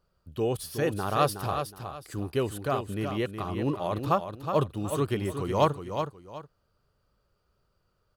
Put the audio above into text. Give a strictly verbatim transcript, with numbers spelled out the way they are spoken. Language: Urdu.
دوست سے ناراض تھا کیونکہ اس کا اپنے لیے قانون اور تھا اور دوسروں کے لیے کوئی اور۔